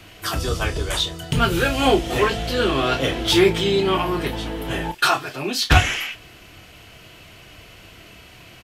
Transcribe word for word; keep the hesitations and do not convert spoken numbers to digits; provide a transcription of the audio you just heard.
活用されてるらっしゃいます。まあでもこれっていうのは樹液なわけでしょ。ええ、カーペットの虫から